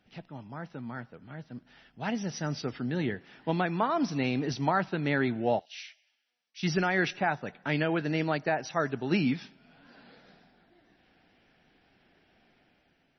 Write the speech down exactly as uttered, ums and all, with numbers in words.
I kept going, Martha, Martha, Martha. Why does that sound so familiar? Well, my mom's name is Martha Mary Walsh. She's an Irish Catholic. I know with a name like that, it's hard to believe.